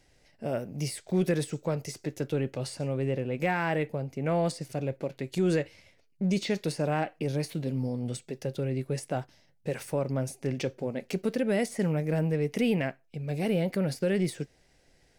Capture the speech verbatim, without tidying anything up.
uh, discutere su quanti spettatori possano vedere le gare, quanti no, se farle a porte chiuse. Di certo sarà il resto del mondo spettatore di questa performance del Giappone, che potrebbe essere una grande vetrina e magari anche una storia di successo.